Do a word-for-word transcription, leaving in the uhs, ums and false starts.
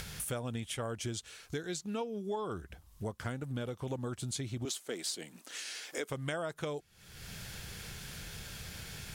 felony charges. There is no word what kind of medical emergency he was facing. If America